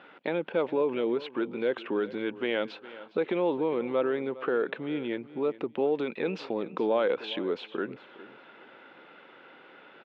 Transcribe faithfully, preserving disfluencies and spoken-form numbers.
Anna Pavlovna whispered the next words in advance, like an old woman muttering the prayer at communion. "Let the bold and insolent Goliath," she whispered.